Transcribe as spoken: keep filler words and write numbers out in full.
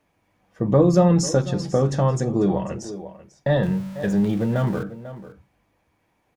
For bosons such as photons and gluons, n is an even number.